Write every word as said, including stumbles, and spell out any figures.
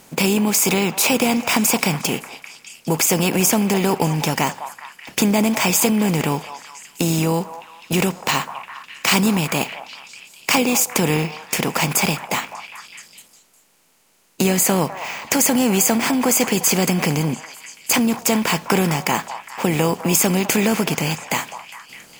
데이모스를 최대한 탐색한 뒤 목성의 위성들로 옮겨가 빛나는 갈색 눈으로 이오, 유로파, 가니메데, 칼리스토를 두루 관찰했다. 이어서 토성의 위성 한 곳에 배치받은 그는 착륙장 밖으로 나가 홀로 위성을 둘러보기도 했다.